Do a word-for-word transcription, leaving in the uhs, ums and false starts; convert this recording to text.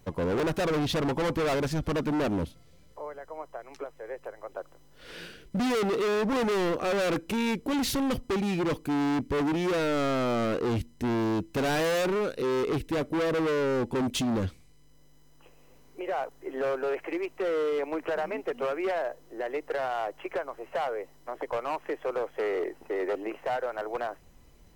Buenas tardes, Guillermo, ¿cómo te va? Gracias por atendernos. Hola, ¿cómo están? Un placer estar en contacto. Bien, eh, bueno, a ver, ¿qué, ¿cuáles son los peligros que podría este, traer eh, este acuerdo con China? Mira, lo, lo describiste muy claramente, todavía la letra chica no se sabe, no se conoce, solo se, se deslizaron algunas